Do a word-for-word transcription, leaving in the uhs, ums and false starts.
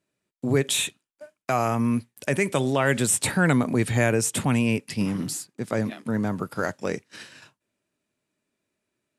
which um, I think the largest tournament we've had is twenty-eight teams, if I yeah. remember correctly.